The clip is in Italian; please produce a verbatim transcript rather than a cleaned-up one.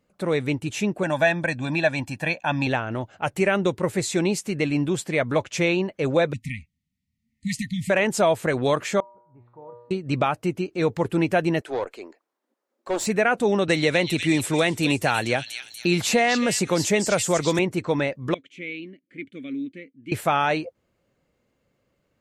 e venticinque novembre duemilaventitré a Milano, attirando professionisti dell'industria blockchain e web tre. Questa conferenza offre workshop, discorsi, dibattiti e opportunità di networking. Considerato uno degli eventi più influenti in Italia, il C E M si concentra su argomenti come blockchain, criptovalute, DeFi,